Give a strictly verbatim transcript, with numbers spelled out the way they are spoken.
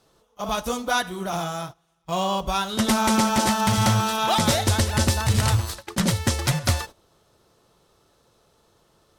ọba tó ń gbàdúrà ọba ńlá.